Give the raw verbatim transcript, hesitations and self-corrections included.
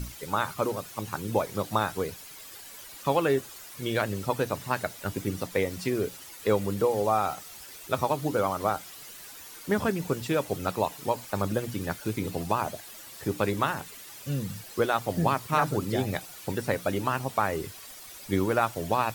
เก๋มากเขาโดนคำถามนี้บ่อยมากๆเว้ยเขาก็เลยมีอันหนึ่งเขาเคยสัมภาษณ์กับหนังสือพิมพ์สเปนชื่อเอลมุนโดว่าแล้วเขาก็พูดไปประมาณว่าไม่ค่อยมีคนเชื่อผมนักหรอกว่าแต่มันเป็นเรื่องจริงนะคือสิ่งที่ผมวาดอ่ะคือปริมาตรเวลาผมวาดภาพหุ่นยิ่งอ่ะผมจะใส่ปริมาตรเข้าไปหรือเวลาผมวาด